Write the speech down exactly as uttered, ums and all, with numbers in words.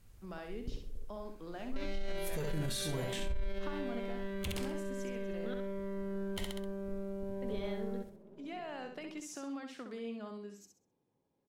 Majic on language and flipping a switch. Hi Monica, nice to see you today. Again. Yeah, thank you so much for being on this